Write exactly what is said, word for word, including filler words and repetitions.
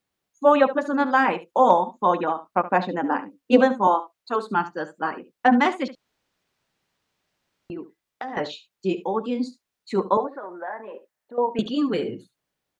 for your personal life or for your professional life, even for Toastmasters life. A message you urge the audience to also learn it to begin with.